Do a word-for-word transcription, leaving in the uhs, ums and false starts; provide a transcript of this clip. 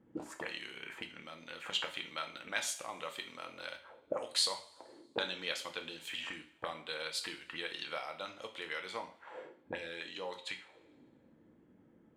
är ju filmen, första filmen mest, andra filmen också. Den är mer som att det blir en fördjupande studie i världen, upplever jag det som. Jag tycker